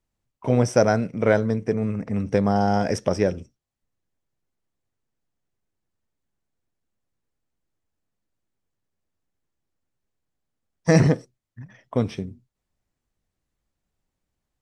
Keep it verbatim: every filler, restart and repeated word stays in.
cómo estarán realmente en un, en un tema espacial. Con Shin.